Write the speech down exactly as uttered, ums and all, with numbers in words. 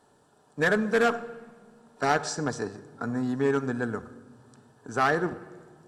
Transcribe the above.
നിരന്തരം tax message, അന്ന് ഇമെയിലൊന്നും ഇല്ലല്ലോ. സായർ